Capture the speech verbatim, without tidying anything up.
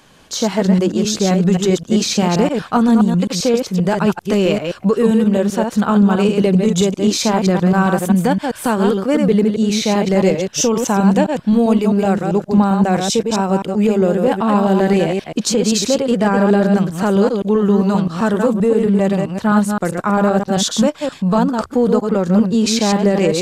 Şäherinde işleyen büdjet işgäri anonimlik şertinde aýtdy. Bu önümleri satyn almaly edilen büdjet işgärleriniň arasynda saglyk we bilim işgärleri, şol sanda muallimler, lukmanlar, şepagat uýalary we agalary, içeri işler idaralarynyň salyk gullugynyň harby bölümleriň transport, aragatnaşyk we bank pudoklarynyň işgärleri,